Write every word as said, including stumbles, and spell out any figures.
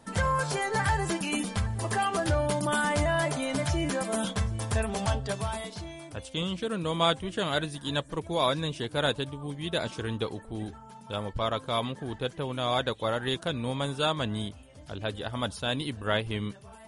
Tushe na arziki, mu kama noma yaƙi na ci gaba, kar mu manta baya shi. A cikin shirin noma tushen arziki na farko a wannan shekara ta dubu biyu da ashirin da uku, za mu fara kawo muku tattaunawa da ƙwararre kan noman zamani, Alhaji Ahmad Sani Ibrahim,